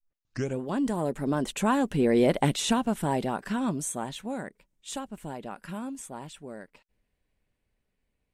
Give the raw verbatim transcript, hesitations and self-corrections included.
Get a one dollar per month trial period at shopify.com slash work. Shopify.com slash work.